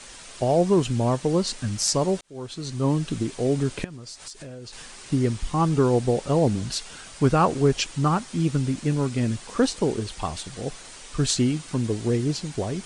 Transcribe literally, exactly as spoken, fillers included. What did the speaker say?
all those marvelous and subtle forces known to the older chemists as the imponderable elements, without which not even the inorganic crystal is possible, proceed from the rays of light?